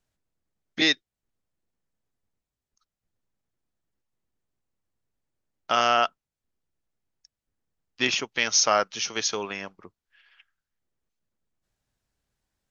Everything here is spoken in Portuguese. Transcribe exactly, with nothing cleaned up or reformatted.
Be- ah, deixa eu pensar, deixa eu ver se eu lembro.